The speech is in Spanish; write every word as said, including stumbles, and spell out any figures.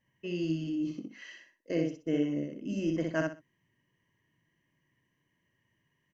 y, este, y descartar